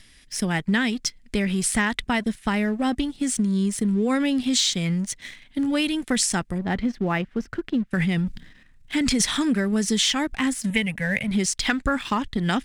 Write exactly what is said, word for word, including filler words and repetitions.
So at night, there he sat by the fire rubbing his knees and warming his shins and waiting for supper that his wife was cooking for him. And his hunger was as sharp as vinegar and his temper hot enough